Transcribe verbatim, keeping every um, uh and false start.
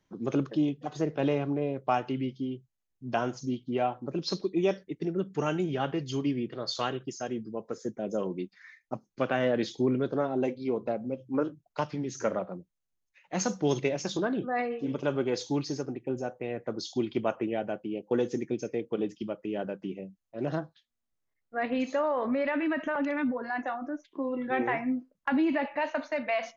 मतलब कि काफी सारी पहले हमने पार्टी भी की, डांस भी किया, मतलब सब कुछ यार, इतनी मतलब पुरानी यादें जुड़ी हुई थी ना, सारी की सारी वापस से ताजा हो गई। अब पता है यार, स्कूल में तो ना अलग ही होता है, मैं मतलब काफी मिस कर रहा था मैं। ऐसा बोलते हैं, ऐसा सुना नहीं कि भाई मतलब अगर स्कूल से जब निकल जाते हैं तब स्कूल की बातें याद आती है, कॉलेज से निकल जाते हैं कॉलेज की बातें याद आती है है ना? वही तो। मेरा भी मतलब अगर मैं बोलना चाहूँ तो स्कूल का हम्म। टाइम अभी तक का सबसे बेस्ट